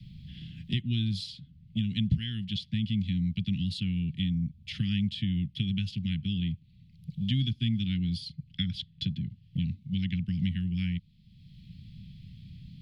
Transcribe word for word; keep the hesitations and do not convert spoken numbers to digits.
it was, you know, in prayer of just thanking him, but then also in trying to, to the best of my ability, do the thing that I was asked to do. You know, why God brought me here, why